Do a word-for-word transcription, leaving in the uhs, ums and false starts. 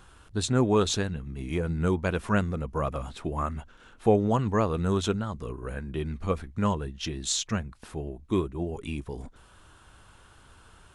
There's no worse enemy and no better friend than a brother, Tuan, for one brother knows another, and in perfect knowledge is strength for good or evil.